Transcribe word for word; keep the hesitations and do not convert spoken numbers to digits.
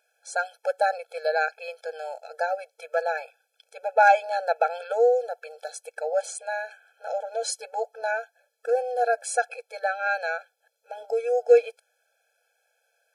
Sangputan iti lalaki ito no agawid ti balay. Ti babae nga nabanglo, napintas ti kawas na, naurnos ti buk na, kun naragsak iti langana, mangguyugoy iti